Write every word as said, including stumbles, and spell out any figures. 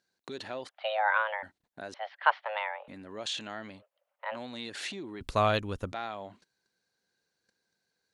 Good health to your honor, as is customary in the Russian army, and only a few replied with a bow.